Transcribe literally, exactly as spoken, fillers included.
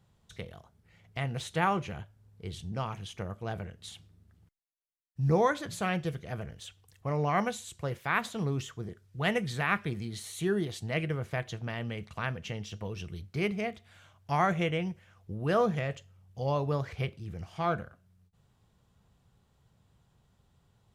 scale, and nostalgia is not historical evidence. Nor is it scientific evidence when alarmists play fast and loose with it, when exactly these serious negative effects of man-made climate change supposedly did hit, are hitting, will hit, or will hit even harder.